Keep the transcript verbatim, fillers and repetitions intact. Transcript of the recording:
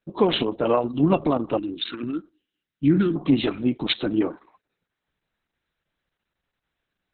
El cos lateral d'una planta a l'alçada i un ampli jardí posterior.